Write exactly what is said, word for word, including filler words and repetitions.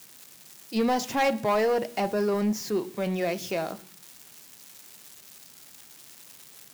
You must try boiled abalone soup when you are here.